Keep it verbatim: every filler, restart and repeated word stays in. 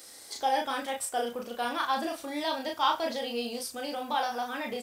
Colour contrast colour கொடுத்திருக்காங்க. அதுல ஃபுல்லா வந்து காப்பர் ஜரிகை யூஸ் பண்ணி ரொம்ப அழகழகான